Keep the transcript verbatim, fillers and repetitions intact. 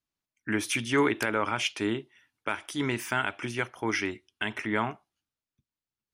Le studio est alors racheté par qui met fin à plusieurs projets, incluant '.